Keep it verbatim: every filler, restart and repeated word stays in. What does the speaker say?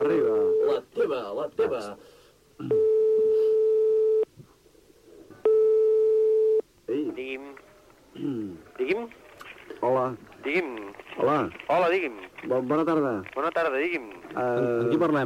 Arriba. La teva, la teva. Ei. Digui'm. Digui'm. Hola. Digui'm. Hola. Hola, digui'm. Bona tarda. Bona tarda, digui'm. Uh... Amb qui parlem?